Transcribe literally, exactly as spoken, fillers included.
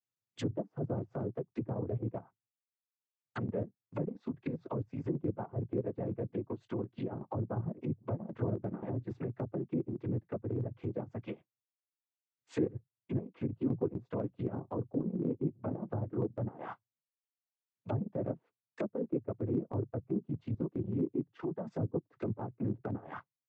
छोटा सा साल साल तक टिकाऊ रहेगा। अंदर बड़े सूटकेस और सीजन के बाहर के रजाई गद्दे को स्टोर किया और बाहर एक बड़ा ड्रॉअर बनाया जिसमें कपल के इंटीमेट कपड़े रखे जा सके। फिर नई खिड़कियों को इंस्टॉल किया और कोने में एक बड़ा वार्डरोब बनाया। बाईं तरफ कपल के कपड़े और पत्नी की चीजों के लिए एक छोटा सा गुप्त कंपार्टमेंट बनाया।